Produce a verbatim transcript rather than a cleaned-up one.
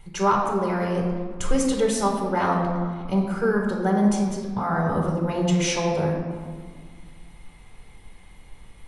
dropped the lariat, twisted herself around, and curved a lemon-tinted arm over the ranger's shoulder.